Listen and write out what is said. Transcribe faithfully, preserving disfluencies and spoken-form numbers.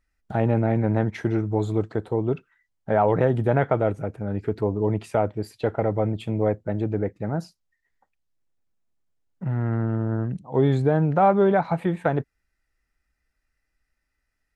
Aynen aynen, hem çürür bozulur kötü olur. Ya oraya gidene kadar zaten hani kötü olur. on iki saat ve sıcak arabanın içinde o et bence de beklemez. Hmm, o yüzden daha böyle hafif hani